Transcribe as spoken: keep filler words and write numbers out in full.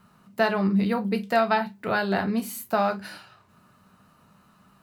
om hur jobbigt det har varit och alla misstag.